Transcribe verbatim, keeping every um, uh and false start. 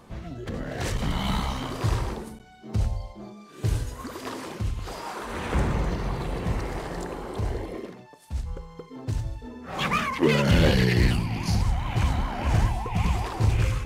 Brains.